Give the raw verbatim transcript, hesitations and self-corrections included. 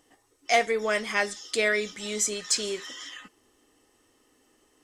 Everyone has Gary Busey teeth.